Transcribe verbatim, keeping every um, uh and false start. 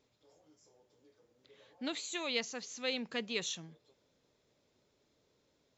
ну все я со своим кадешем